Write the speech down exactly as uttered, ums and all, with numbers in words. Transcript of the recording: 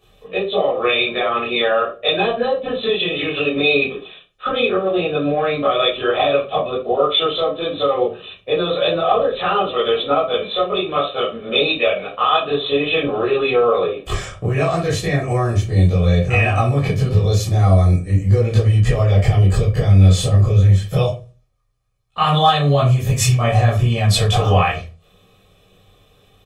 It's all rain down here, and that, that decision is usually made pretty early in the morning by like your head of public works or something. So in those in the other towns where there's nothing, somebody must have made an odd decision really early. We don't understand Orange being delayed. Yeah. I'm, I'm looking through the list now. On you go to W P R dot com, you click on the storm closings. Phil? On line one, he thinks he might have the answer to why.